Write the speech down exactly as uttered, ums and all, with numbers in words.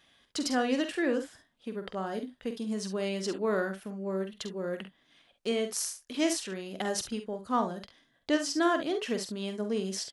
"To tell you the truth," he replied, picking his way, as it were, from word to word, "its history, as people call it, does not interest me in the least.